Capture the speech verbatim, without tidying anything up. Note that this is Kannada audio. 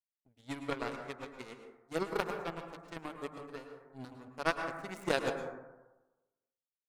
ಬೀರುಗಳ ಆಯ್ಕೆ ಬಗ್ಗೆ ಎಲ್ಲರ ಹತ್ರನೂ ಚರ್ಚೆ ಮಾಡಬೇಕಂದ್ರೆ ನನ್ನ ತರ ಕಸಿವಿಸಿ ಆಗಲ್ಲ.